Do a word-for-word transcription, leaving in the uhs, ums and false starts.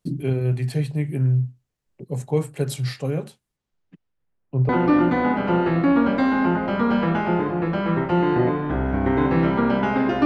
äh, die Technik in, auf Golfplätzen steuert. Und